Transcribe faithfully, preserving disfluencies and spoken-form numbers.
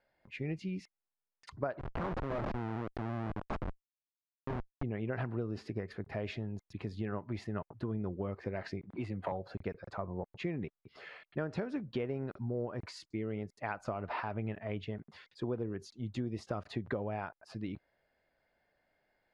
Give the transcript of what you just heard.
opportunities. But you know, you don't have realistic expectations because you're obviously not doing the work that actually is involved to get that type of opportunity. Now, in terms of getting more experience outside of having an agent, so whether it's you do this stuff to go out so that you